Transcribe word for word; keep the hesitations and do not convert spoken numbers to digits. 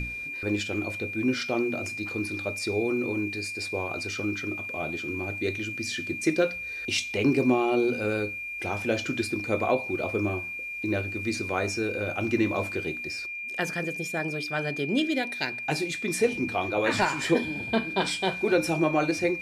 Wenn ich dann auf der Bühne stand, also die Konzentration und das, das war also schon, schon abartig und man hat wirklich ein bisschen gezittert. Ich denke mal, äh, klar, vielleicht tut es dem Körper auch gut, auch wenn man in einer gewissen Weise äh, angenehm aufgeregt ist. Also kannst du jetzt nicht sagen, so ich war seitdem nie wieder krank? Also ich bin selten krank, aber ich, ich, ich, gut, dann sagen wir mal, das hängt